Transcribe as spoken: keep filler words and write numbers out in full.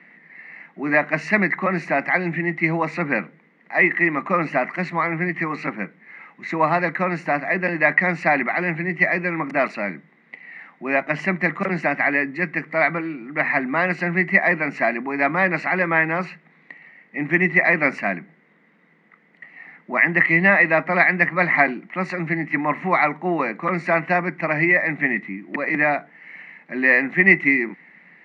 وإذا قسمت كونستانت على الانفينيتي هو صفر، أي قيمة كونستانت قسمه على الانفينيتي هو صفر. وسوى هذا الكونستانت أيضا إذا كان سالب على الانفينيتي أيضا المقدار سالب. وإذا قسمت الكونستانت على جدك طلع بالمحل ماينس انفينيتي أيضا سالب، وإذا ماينس على ماينس انفينيتي أيضا سالب. وعندك هنا إذا طلع عندك بالحل بلس انفينيتي مرفوع القوة كونستانت ثابت ترى هي انفينيتي، وإذا الانفينيتي